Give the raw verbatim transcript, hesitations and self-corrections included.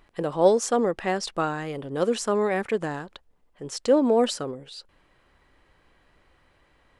And a whole summer passed by, and another summer after that, and still more summers.